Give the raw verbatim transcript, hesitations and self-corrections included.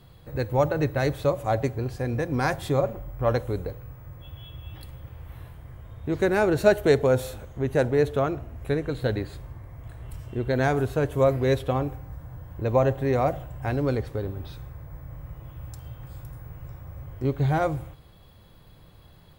that what are the types of articles and then match your product with that. You can have research papers which are based on clinical studies. You can have research work based on laboratory or animal experiments. You can have